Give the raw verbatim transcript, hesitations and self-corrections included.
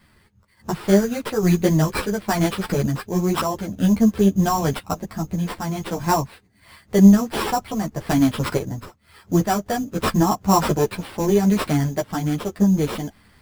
A failure to read the notes to the financial statements will result in incomplete knowledge of the company's financial health. The notes supplement the financial statements. Without them, it's not possible to fully understand the financial condition